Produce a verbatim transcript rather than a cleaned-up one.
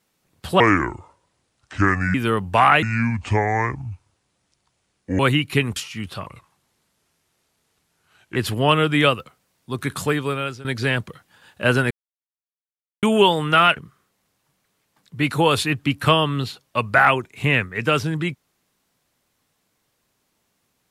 player can either buy you time or he can cost you time. It's one or the other. Look at Cleveland as an example. As an you will not, because it becomes about him. It doesn't be